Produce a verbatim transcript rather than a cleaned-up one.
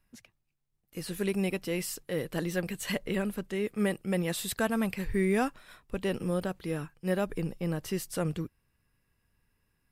Det er selvfølgelig ikke Nick og Jace, der ligesom kan tage æren for det, men, men jeg synes godt, at man kan høre på den måde, der bliver netop en, en artist, som du